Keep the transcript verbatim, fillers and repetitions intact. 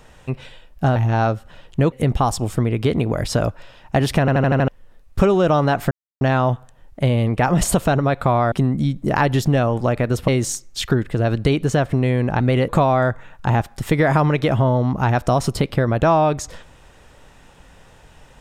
I have no impossible for me to get anywhere. So I just kind of put a lid on that for now and got my stuff out of my car. Can, I just know, like, at this place, screwed, because I have a date this afternoon. I made it car. I have to figure out how I'm going to get home. I have to also take care of my dogs.